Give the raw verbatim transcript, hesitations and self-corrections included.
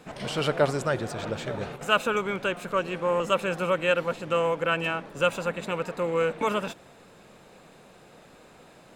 Myślę, że każdy znajdzie coś dla siebie. Zawsze lubimy tutaj przychodzić, bo zawsze jest dużo gier właśnie do grania, zawsze są jakieś nowe tytuły. Można też